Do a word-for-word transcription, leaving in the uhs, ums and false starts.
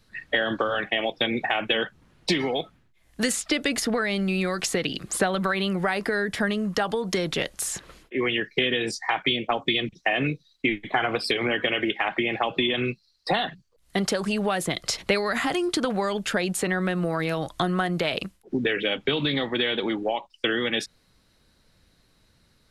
Aaron Burr and Hamilton had their duel. The Stipeks were in New York City, celebrating Riker turning double digits. When your kid is happy and healthy in ten, you kind of assume they're going to be happy and healthy in ten. Until he wasn't. They were heading to the World Trade Center Memorial on Monday. There's a building over there that we walked through, and it's